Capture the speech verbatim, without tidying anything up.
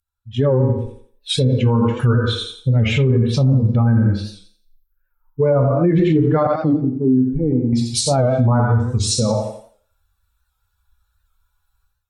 Joe sent George Curtis when I showed him some of the diamonds. Well, at least you've got something for your pains besides my worthless self.